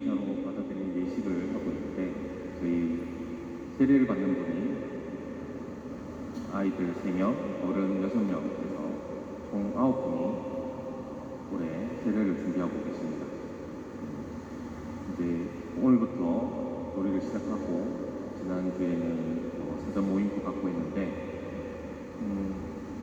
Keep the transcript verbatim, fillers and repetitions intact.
로 받아들인 예식을 하고 있는데 저희 세례를 받는 분이 아이들 세 명, 어른 여섯 명에서 총 아홉 분이 올해 세례를 준비하고 계십니다. 이제 오늘부터 놀이를 시작하고 지난주에는 뭐 사전 모임도 갖고 있는데 음,